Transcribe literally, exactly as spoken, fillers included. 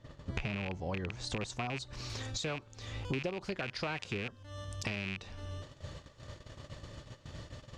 panel of all your source files. So we double click our track here, and